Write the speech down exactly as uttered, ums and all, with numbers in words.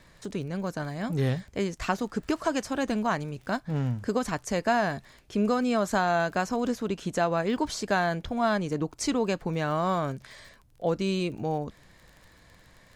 수도 있는 거잖아요. 예. 근데 다소 급격하게 철회된 거 아닙니까? 음. 그거 자체가 김건희 여사가 서울의 소리 기자와 일곱 시간 통화한 이제 녹취록에 보면 어디 뭐